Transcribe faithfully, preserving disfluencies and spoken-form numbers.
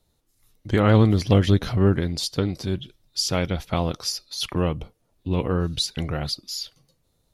The island is largely covered in stunted Cydiphalax scrub, low herbs and grasses.